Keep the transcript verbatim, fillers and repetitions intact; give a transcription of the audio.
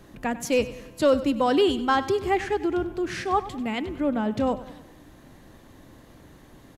কাছে চলতি বলেই মাটি ঘেঁষা দুরন্ত শট নেন রোনাল্ডো।